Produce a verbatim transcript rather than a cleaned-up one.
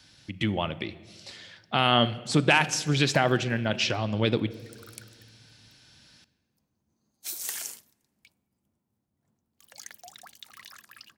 we do want to be. Um, so that's resist average in a nutshell, and the way that we